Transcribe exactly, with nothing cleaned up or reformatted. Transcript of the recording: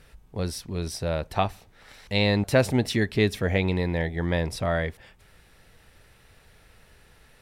was was uh, tough. And testament to your kids for hanging in there. Your men, sorry.